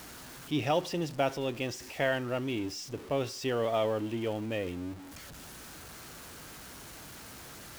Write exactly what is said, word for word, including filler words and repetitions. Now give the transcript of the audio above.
He helps in his battle against Karen Ramis, the post-Zero Hour Leon main.